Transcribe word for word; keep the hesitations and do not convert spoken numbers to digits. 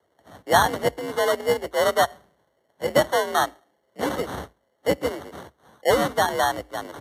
Yani hepimiz ölebilirdik, orada hedef olunan biziz, hepimiz. O yüzden lanetlendik.